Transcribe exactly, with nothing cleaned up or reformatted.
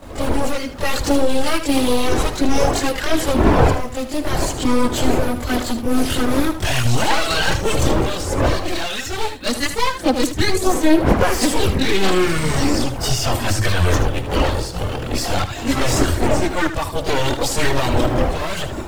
Donc en fait, perd ton miracle et en fait tout le monde se craint, faut pas t'embêter parce que tu vois pratiquement plus rien. Ben voilà, voilà, tu penses pas, il a raison. Bah c'est ça, ça peut se plaindre tout seul. Les petits surfaces quand même, je connais pas, ils sont là. C'est cool, par contre, on s'est énormément de courage.